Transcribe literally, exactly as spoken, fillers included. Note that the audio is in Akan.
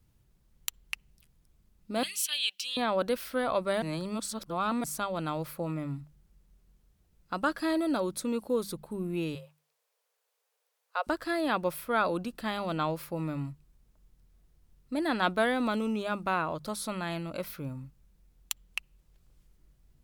Mensa yɛ din a wɔde frɛ ɔbarima a n'anim sɔ sɛ wamma nsa wɔ n'awofomma mu. Abakan no na otumi kɔɔ sukuu wieɛ. Abakan yɛ abofra a odi kan wɔ n'awofomma mu. Me na n'abarima no nuaba a ɔtɔ so nan no afiri mu.